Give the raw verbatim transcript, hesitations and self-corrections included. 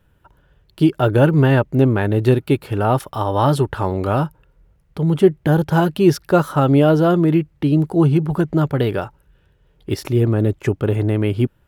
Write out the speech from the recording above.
कि अगर मैं अपने मैनेजर के खिलाफ़ आवाज़ उठाऊँगा, तो मुझे डर था कि इसका खामियाजा मेरी टीम को ही भुगतना पड़ेगा, इसलिए मैंने चुप रहने में ही